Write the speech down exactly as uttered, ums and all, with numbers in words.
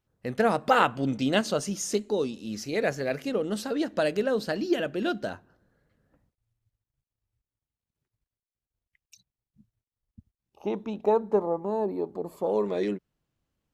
Entraba, pa, puntinazo así seco y, y si eras el arquero no sabías para qué lado salía la pelota. Qué picante Romario, por favor, me había